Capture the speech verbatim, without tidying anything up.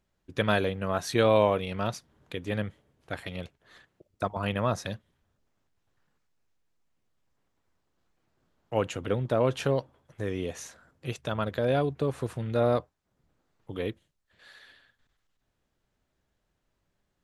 El tema de la innovación y demás que tienen está genial. Estamos ahí nomás, ¿eh? Ocho, pregunta ocho de diez. Esta marca de auto fue fundada. Ok.